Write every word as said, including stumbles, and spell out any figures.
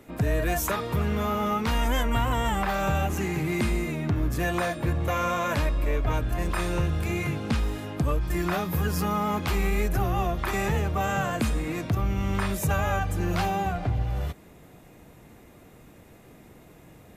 तेरे सपनों में नाराजी, मुझे लगता है कि बातें दिल की होती लफ्जों की धोखेबाजी। तुम साथ हो